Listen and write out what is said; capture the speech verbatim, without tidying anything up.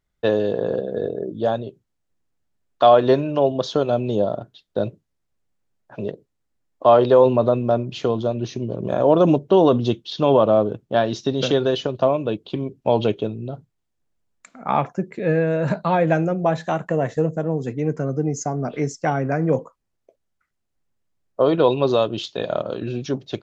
Ee, yani ailenin olması önemli ya cidden. Hani aile olmadan ben bir şey olacağını düşünmüyorum. Yani orada mutlu olabilecek misin o var abi. Yani istediğin Evet. şehirde yaşıyorsun tamam da kim olacak yanında? Artık e, ailenden başka arkadaşların falan olacak. Yeni tanıdığın insanlar. Eski ailen yok. Öyle olmaz abi işte ya. Üzücü bir tık.